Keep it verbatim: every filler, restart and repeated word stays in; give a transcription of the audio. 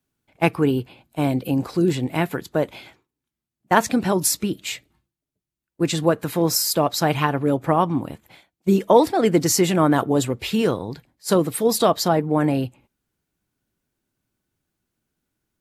equity and inclusion efforts. But that's compelled speech, which is what the full stop site had a real problem with. The ultimately, the decision on that was repealed. So the full stop site won a